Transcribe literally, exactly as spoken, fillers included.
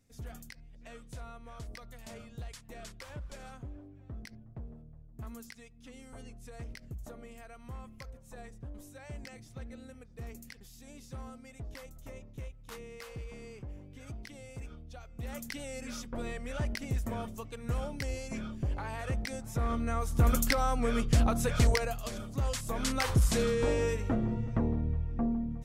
Strap. Every time I fucking hate like that, bear, bear. How much dick can you really take? Tell me how that motherfucker taste. I'm saying next like a lemonade. And she ain't showing me the cake, cake, cake, cake. Kitty, kitty, drop that kitty. She playing me like kids, motherfucker, no midi. I had a good time, now it's time to come with me. I'll take you where the ocean flows, something like the city.